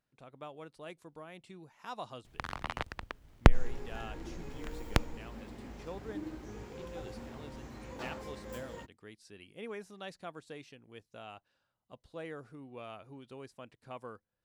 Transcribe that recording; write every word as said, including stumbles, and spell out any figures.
talk about what it's like for Brian to have a husband. He married uh, two years ago, now has two children. I didn't know this, now lives in Annapolis, Maryland, a great city. Anyway, this is a nice conversation with uh, a player who uh, who is always fun to cover